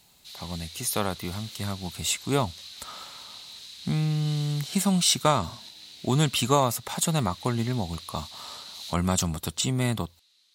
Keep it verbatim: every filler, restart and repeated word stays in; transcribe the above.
박원의 키스 더 라디오 함께하고 계시고요. 음, 희성씨가 오늘 비가 와서 파전에 막걸리를 먹을까? 얼마 전부터 찜에 넣,